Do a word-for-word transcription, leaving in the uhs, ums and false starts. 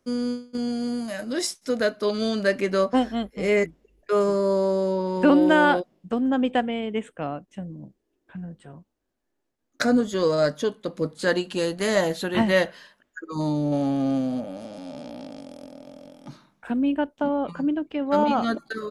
うーん、あの人だと思うんだけど、うんうんうんうん。えーっどんな、と、どんな見た目ですかじゃあの、彼女。彼女はちょっとぽっちゃり系で、それはい。で、あのー髪型、髪の毛は、髪型